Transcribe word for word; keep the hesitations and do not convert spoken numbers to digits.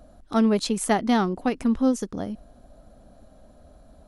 on which he sat down quite composedly.